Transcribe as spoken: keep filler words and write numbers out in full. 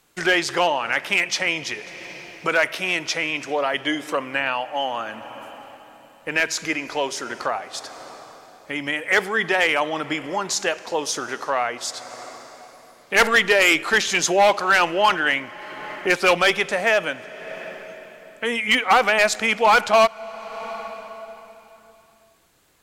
Yesterday's gone. I can't change it. But I can change what I do from now on. And that's getting closer to Christ. Amen. Every day I want to be one step closer to Christ. Every day Christians walk around wondering if they'll make it to heaven. I've asked people, I've talked